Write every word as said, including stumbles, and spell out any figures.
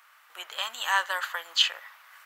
with any other furniture.